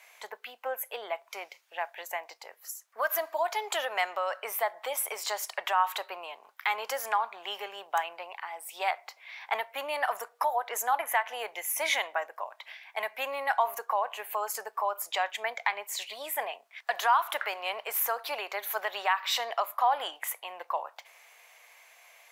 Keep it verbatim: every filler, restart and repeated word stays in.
to the people's elected representatives. What's important to remember is that this is just a draft opinion, and it is not legally binding as yet. An opinion of the court is not exactly a decision by the court. An opinion of the court refers to the court's judgment and its reasoning. A draft opinion is circulated for the reaction of colleagues in the court.